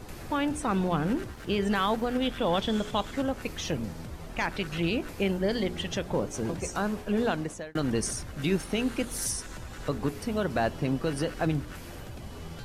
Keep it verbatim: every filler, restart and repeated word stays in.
Point someone is now going to be taught in the popular fiction category in the literature courses. Okay, I'm a little undecided on this. Do you think it's a good thing or a bad thing? Because, I mean,